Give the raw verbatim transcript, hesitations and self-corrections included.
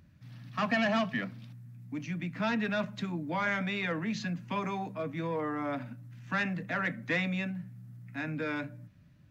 How can I help you? Would you be kind enough to wire me a recent photo of your uh, friend Eric Damien and uh,